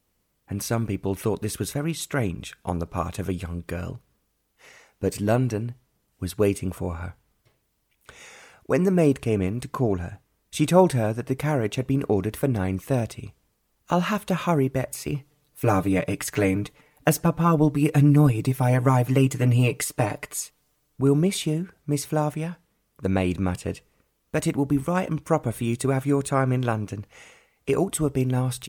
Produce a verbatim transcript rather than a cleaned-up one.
and some people thought this was very strange on the part of a young girl. But London was waiting for her. When the maid came in to call her, she told her that the carriage had been ordered for nine thirty. "I'll have to hurry, Betsy," Flavia exclaimed, "as Papa will be annoyed if I arrive later than he expects." "We'll miss you, Miss Flavia," the maid muttered, "but it will be right and proper for you to have your time in London. It ought to have been last